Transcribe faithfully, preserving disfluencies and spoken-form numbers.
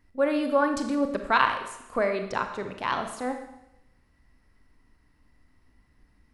"What are you going to do with the prize?" queried Doctor McAllister.